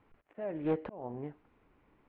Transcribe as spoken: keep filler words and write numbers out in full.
följetong